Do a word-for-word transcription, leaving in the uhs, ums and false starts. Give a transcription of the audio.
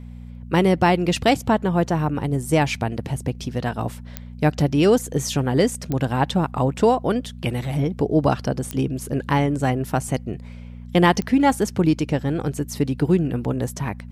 Meine beiden Gesprächspartner heute haben eine sehr spannende Perspektive darauf. Jörg Thaddeus ist Journalist, Moderator, Autor und generell Beobachter des Lebens in allen seinen Facetten. Renate Künast ist Politikerin und sitzt für die Grünen im Bundestag.